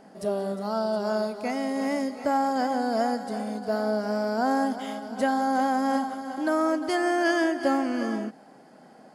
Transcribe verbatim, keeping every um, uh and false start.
जगा के ताजदार जानो दिल तुम